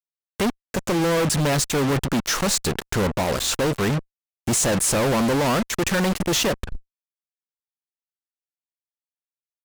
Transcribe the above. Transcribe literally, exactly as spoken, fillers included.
Think that the Lord's master were to be trusted to abolish slavery. He said so on the launch returning to the ship.